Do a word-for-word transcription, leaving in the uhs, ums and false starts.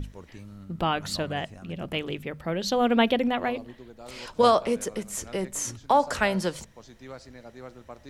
bugs so that, you know, they leave your produce alone. Am I getting that right? Well, it's it's it's all kinds of